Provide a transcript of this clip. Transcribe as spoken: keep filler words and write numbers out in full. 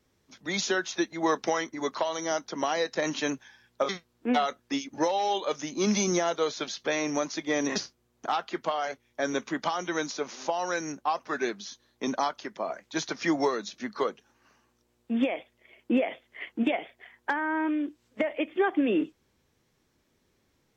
research that you were point you were calling out to my attention about mm. the role of the Indignados of Spain once again is Occupy and the preponderance of foreign operatives in Occupy. Just a few words, if you could. Yes, yes, yes. Um, there, it's not me.